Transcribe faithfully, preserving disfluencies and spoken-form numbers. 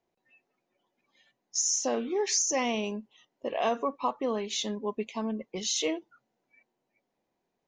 So you're saying that overpopulation will become an issue?